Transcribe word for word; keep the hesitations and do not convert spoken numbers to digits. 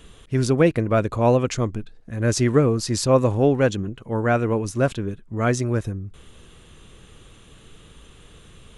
He was awakened by the call of a trumpet, and as he rose he saw the whole regiment, or rather what was left of it, rising with him.